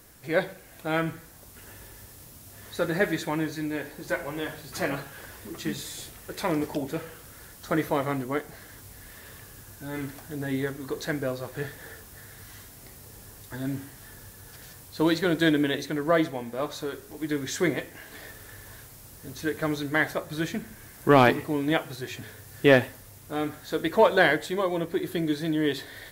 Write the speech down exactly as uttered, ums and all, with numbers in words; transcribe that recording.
Here, um, so the heaviest one is in the is that one there, it's a tenner, which is a ton and a quarter, twenty-five hundred weight, um, and they uh, we've got ten bells up here. Um, so what he's going to do in a minute, he's going to raise one bell. So what we do, we swing it until it comes in mouth up position. Right. What we call in the up position. Yeah. Um, so it'd be quite loud, so you might want to put your fingers in your ears.